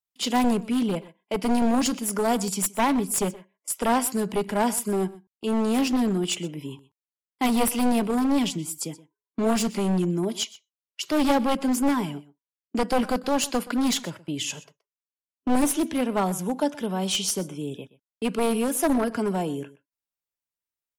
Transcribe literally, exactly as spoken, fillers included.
Вчера не пили, это не может изгладить из памяти страстную, прекрасную и нежную ночь любви. А если не было нежности, может и не ночь? Что я об этом знаю? Да только то, что в книжках пишут. Мысли прервал звук открывающейся двери, и появился мой конвоир.